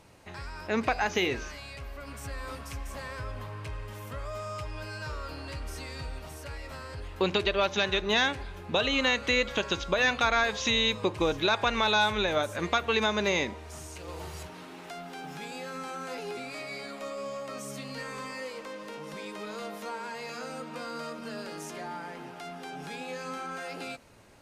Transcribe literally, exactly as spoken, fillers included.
empat assist. Untuk jadwal selanjutnya, Bali United versus Bayangkara F C pukul delapan malam lewat empat puluh lima menit.